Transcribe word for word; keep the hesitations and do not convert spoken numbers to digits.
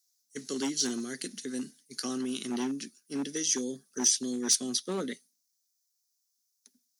It believes in a market-driven economy and ind- individual personal responsibility.